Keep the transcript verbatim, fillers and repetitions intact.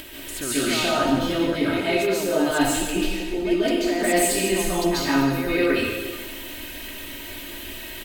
Sir shot and killed near Hagersville last week will be laid to rest in his hometown of Barrie.